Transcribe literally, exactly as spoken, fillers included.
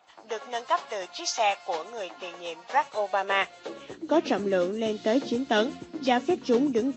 được nâng cấp từ chiếc xe của người tiền nhiệm Barack Obama. Có trọng lượng lên tới chín tấn, cho phép chúng đứng